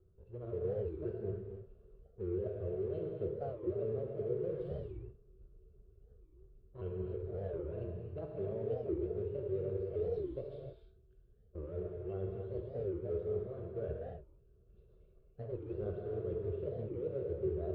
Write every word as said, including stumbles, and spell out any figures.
I think it was absolutely